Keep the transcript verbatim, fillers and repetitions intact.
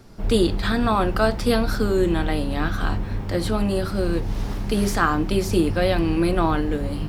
ติถ้านอนก็เที่ยงคืนอะไรอย่างเงี้ยค่ะแต่ช่วงนี้คือตีสามตีสี่ก็ยังไม่นอนเลย